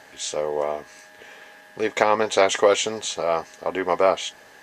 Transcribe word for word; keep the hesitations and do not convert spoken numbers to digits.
So uh, leave comments, ask questions. Uh, I'll do my best.